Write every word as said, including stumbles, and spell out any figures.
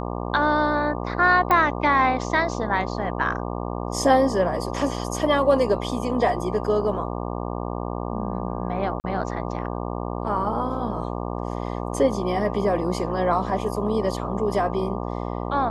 呃，他大概三十来岁吧。三十来岁，他参加过那个披荆斩棘的哥哥吗？嗯，没有，没有参加。啊，这几年还比较流行的，然后还是综艺的常驻嘉宾。